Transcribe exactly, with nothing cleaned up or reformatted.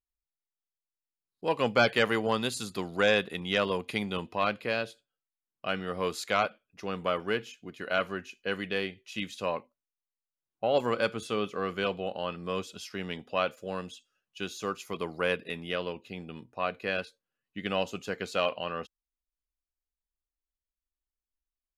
Welcome back, everyone. This is the Red and Yellow Kingdom podcast. I'm your host, Scott, joined by Rich with your average, everyday Chiefs talk. All of our episodes are available on most streaming platforms. Just search for the Red and Yellow Kingdom podcast. You can also check us out on our